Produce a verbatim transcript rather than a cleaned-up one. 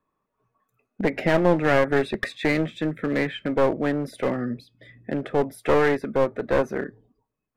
The camel drivers exchanged information about windstorms and told stories about the desert.